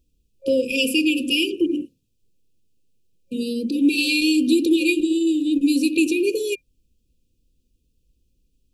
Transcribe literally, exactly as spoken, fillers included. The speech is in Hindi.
तो ऐसे करते हैं। अ, तो मैं जो तुम्हारी वो म्यूजिक टीचर नहीं थी,